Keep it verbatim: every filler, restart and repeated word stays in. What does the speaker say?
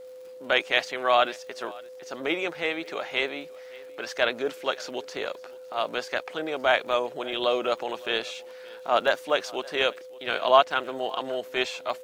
bait casting rod. It's, it's, a, it's a medium heavy to a heavy, but it's got a good flexible tip. Uh, but it's got plenty of backbone when you load up on a fish. Uh, that flexible tip, you know, a lot of times I'm gonna, I'm gonna fish a